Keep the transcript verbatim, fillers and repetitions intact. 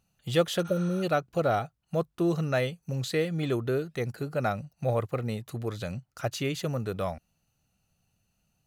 यक्षगाननि रागफोरा मट्टू होननाय मुंसे मिलौदो देंखो गोनां महरफोरनि थुबुरजों खाथियै सोमोन्दो दं।